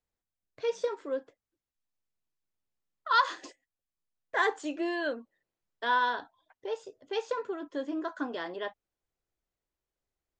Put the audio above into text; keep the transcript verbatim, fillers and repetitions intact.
패션 프루트. 나 지금, 나 패시, 패션 프루트 생각한 게 아니라